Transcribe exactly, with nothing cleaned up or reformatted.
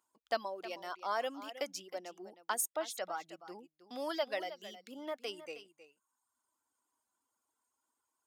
ಮೌರ್ಯನ ಆರಂಭಿಕ ಜೀವನವು ಅಸ್ಪಷ್ಟವಾಗಿದ್ದು ಮೂಲಗಳಲ್ಲಿ ಭಿನ್ನತೆ ಇದೆ.